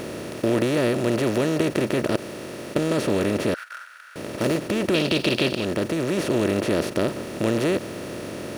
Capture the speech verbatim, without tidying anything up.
ODI म्हणजे one day cricket पन्नास ओव्हरींची आणि टी ट्वेंटी क्रिकेट म्हणतात ती वीस ओव्हरींची असतात. म्हणजे